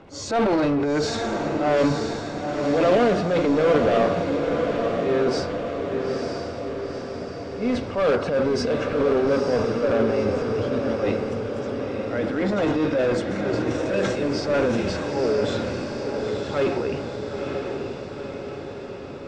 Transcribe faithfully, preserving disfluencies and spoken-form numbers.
Assembling this, um, what I wanted to make a note about is, is these parts have this extra little lip over that I made for the heat plate. Alright, the reason I did that is because they fit inside of these holes tightly.